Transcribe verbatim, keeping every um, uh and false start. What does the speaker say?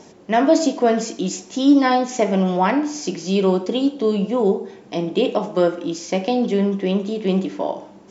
Number sequence is T nine seven one six zero three two U and date of birth is second June twenty twenty-four.